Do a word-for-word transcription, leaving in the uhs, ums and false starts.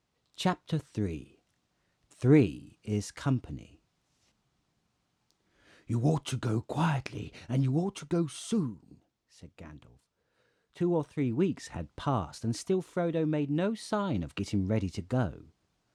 Chapter three. Three is company. "You ought to go quietly, and you ought to go soon," said Gandalf. Two or three weeks had passed, and still Frodo made no sign of getting ready to go.